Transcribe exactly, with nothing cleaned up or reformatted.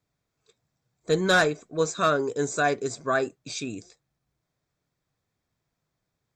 The knife was hung inside its bright sheath.